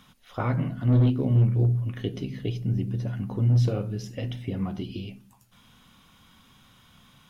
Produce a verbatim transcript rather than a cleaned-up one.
Fragen, Anregungen, Lob und Kritik richten Sie bitte an kundenservice at firma punkt de.